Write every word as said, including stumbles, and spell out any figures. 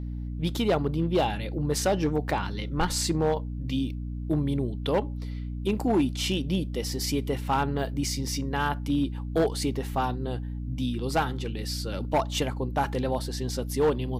vi chiediamo di inviare un messaggio vocale massimo di un minuto in cui ci dite se siete fan di Cincinnati o siete fan di Los Angeles, un po' ci raccontate le vostre sensazioni,